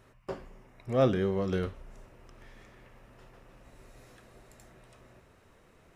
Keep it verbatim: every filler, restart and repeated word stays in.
Valeu, valeu.